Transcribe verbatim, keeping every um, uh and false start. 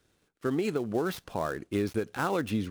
For me, the worst part is that allergies